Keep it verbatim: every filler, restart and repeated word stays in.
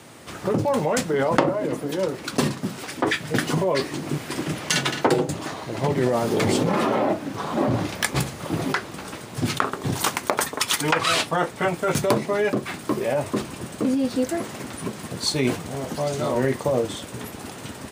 This one might be, I'll tell you if it is. It's close. And hold your eye there, son. See what that fresh pinfish does for you? Yeah. Is he a keeper? Let's see. I'll find out. Very close.